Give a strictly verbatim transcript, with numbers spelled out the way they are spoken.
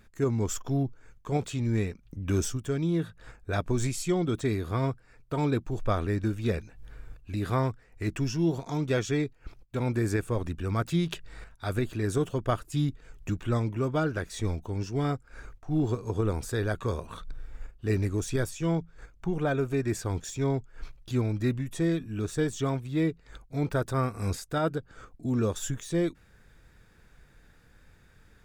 que Moscou continuait de soutenir la position de Téhéran dans les pourparlers de Vienne. L'Iran est toujours engagé dans des efforts diplomatiques avec les autres parties du plan global d'action conjoint pour relancer l'accord. Les négociations pour la levée des sanctions qui ont débuté le seize janvier ont atteint un stade où leur succès